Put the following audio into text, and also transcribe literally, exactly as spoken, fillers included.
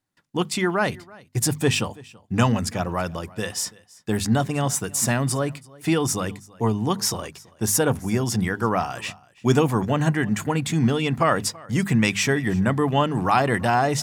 Look to your right. It's official. No one's got a ride like this. There's nothing else that sounds like, feels like, or looks like the set of wheels in your garage. With over one hundred twenty-two million parts, you can make sure your number one ride or die